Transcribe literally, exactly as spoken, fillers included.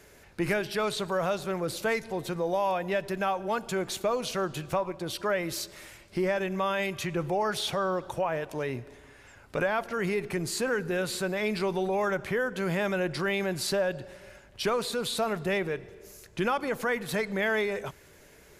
Because Joseph, her husband, was faithful to the law and yet did not want to expose her to public disgrace, he had in mind to divorce her quietly. But after he had considered this, an angel of the Lord appeared to him in a dream and said, Joseph, son of David, do not be afraid to take Mary